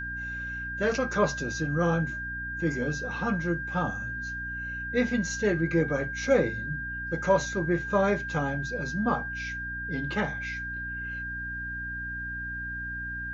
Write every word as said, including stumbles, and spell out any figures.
That'll cost us, in round figures, one hundred pounds. If instead we go by train, the cost will be five times as much in cash.